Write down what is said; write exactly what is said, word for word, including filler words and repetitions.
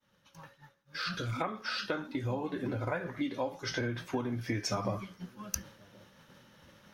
Stramm stand die Horde in Reih und Glied aufgestellt vor dem Befehlshaber.